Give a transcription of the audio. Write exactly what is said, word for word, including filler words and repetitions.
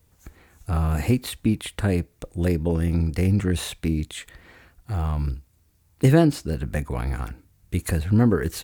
uh, hate speech type labeling, dangerous speech, um, events that have been going on. Because remember, it's